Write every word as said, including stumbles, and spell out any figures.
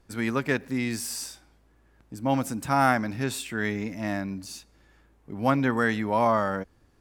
As we look at these, these moments in time and history and we wonder where you are,